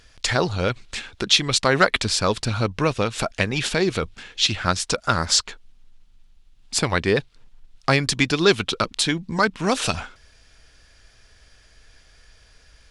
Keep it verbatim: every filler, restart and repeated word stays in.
Tell her that she must direct herself to her brother for any favour she has to ask. So, my dear, I am to be delivered up to my brother.